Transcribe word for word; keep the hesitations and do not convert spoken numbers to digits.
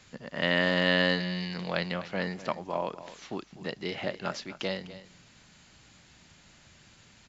And when your friends talk about food that they had last weekend,